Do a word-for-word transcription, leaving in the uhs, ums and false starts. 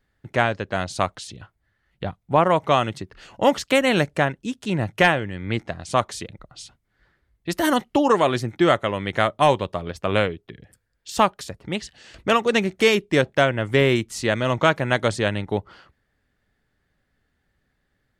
käytetään saksia. Ja varokaa nyt sitten, onko kenellekään ikinä käynyt mitään saksien kanssa? Siis tämähän on turvallisin työkalu, mikä autotallista löytyy. Sakset. Miksi? Meillä on kuitenkin keittiöt täynnä veitsiä, meillä on kaiken näköisiä niin kuin